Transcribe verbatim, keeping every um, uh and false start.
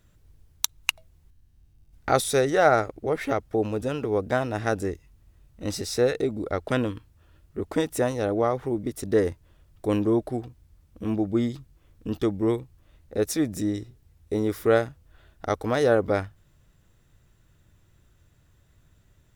Asɔe a wɔhwɛ apɔwmudzen do wɔ Ghana ha dze nhyehyɛɛ gu akwan mu reko etsia nyarewa ahorow bi tse dɛ kondooku, mbobui, ntoburo, etsirdii, enyifura, akomayarba.